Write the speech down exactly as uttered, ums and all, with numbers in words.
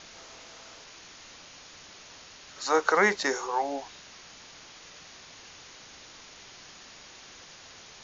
закрыть игру